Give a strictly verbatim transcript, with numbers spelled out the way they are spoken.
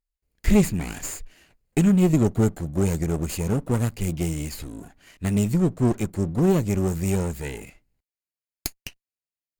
Christmas ino ni thigũkũ ĩkũngũyagĩrwo gũciarwo kwa gakenge Yesu na ni thigũkũ ĩkũngũyagĩrwo thĩ yothe.